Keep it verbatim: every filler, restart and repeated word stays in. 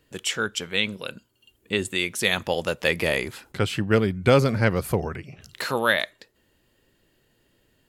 the Church of England is the example that they gave. Because she really doesn't have authority. Correct.